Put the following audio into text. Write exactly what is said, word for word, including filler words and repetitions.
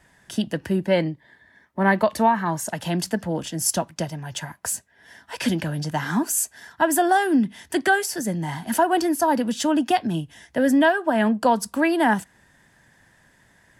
Keep the poop in. When I got to our house, I came to the porch and stopped dead in my tracks. I couldn't go into the house. I was alone. The ghost was in there. If I went inside, it would surely get me. There was no way on God's green earth.